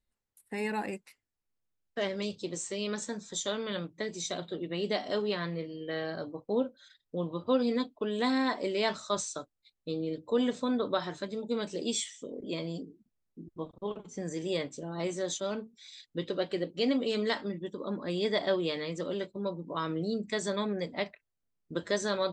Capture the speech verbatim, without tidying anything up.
فايه رأيك؟ فهماكي، بس هي مثلا في شرم لما بتاخدي شقة بتبقي بعيدة قوي عن البحور، والبحور هناك كلها اللي هي الخاصة، يعني كل فندق بحر، فانت ممكن ما تلاقيش في- يعني بحور تنزليها. انت لو عايزة شرم بتبقى كده بجانب ايه، لا مش بتبقى مؤيدة قوي، يعني عايزة اقول لك هما بيبقوا عاملين كذا نوع من الأكل بكذا